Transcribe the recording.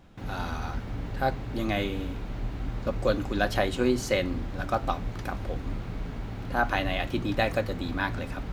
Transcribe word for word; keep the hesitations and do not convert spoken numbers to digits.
ถ้ายังไงรบกวนคุณรัชชัยช่วยเซ็นแล้วก็ตอบกับผมถ้าภายในอาทิตย์นี้ได้ก็จะดีมากเลยครับ